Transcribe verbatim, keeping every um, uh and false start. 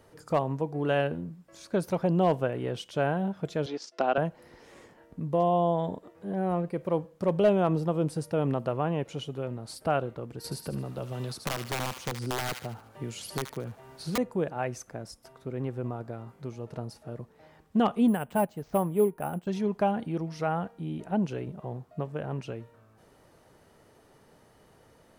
kropka com w ogóle wszystko jest trochę nowe jeszcze, chociaż jest stare, bo ja takie pro, problemy mam z nowym systemem nadawania i przeszedłem na stary, dobry system nadawania sprawdzony przez lata, już zwykły, zwykły Icecast, który nie wymaga dużo transferu. No i na czacie są Julka, cześć Julka, i Róża, i Andrzej, o, nowy Andrzej.